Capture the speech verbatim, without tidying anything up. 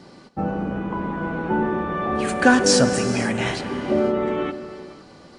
You've got something, Marinette.